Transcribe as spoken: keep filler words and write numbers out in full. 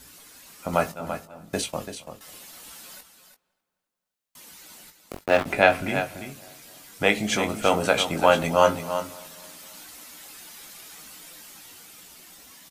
for my thumb, my thumb, this one, this one. Then carefully, carefully making sure the film is actually winding on.